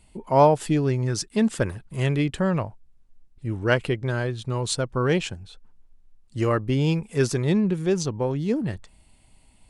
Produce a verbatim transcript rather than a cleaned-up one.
All feeling is infinite and eternal. You recognize no separations. Your being is an indivisible unit.